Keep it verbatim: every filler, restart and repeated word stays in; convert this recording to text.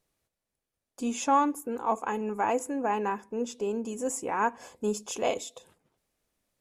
Die Chancen auf einen weißen Weihnachten stehen dieses Jahr nicht schlecht.